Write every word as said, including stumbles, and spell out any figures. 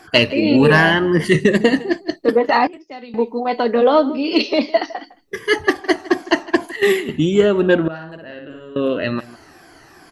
kayak kuburan. Iya. Tugas akhir cari buku metodologi. Iya bener banget, aduh emang